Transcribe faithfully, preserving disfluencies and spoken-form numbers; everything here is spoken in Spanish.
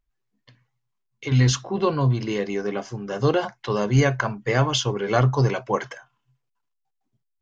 El escudo nobiliario de la fundadora todavía campeaba sobre el arco de la puerta.